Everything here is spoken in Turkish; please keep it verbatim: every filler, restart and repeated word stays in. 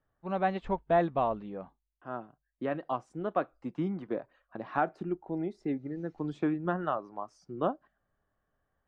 Buna bence çok bel bağlıyor. Ha. Yani aslında bak dediğin gibi hani her türlü konuyu sevgilinle konuşabilmen lazım aslında.